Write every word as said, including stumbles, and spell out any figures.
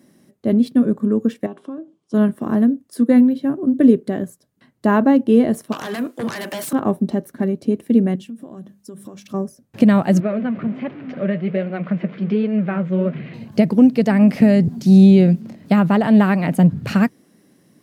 der nicht nur ökologisch wertvoll, sondern vor allem zugänglicher und belebter ist. Dabei gehe es vor allem um eine bessere Aufenthaltsqualität für die Menschen vor Ort, so Frau Strauß. Genau, also bei unserem Konzept oder die, bei unserem Konzept Ideen war so der Grundgedanke, die ja, Wallanlagen als ein Park